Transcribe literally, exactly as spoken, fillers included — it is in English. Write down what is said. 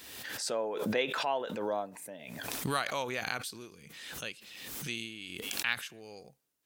So they call it the wrong thing. Right. Oh, yeah, absolutely. Like, the actual